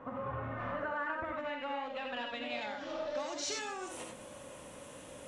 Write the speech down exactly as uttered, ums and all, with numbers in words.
There's a lot of purple and gold coming up in here. Gold shoes.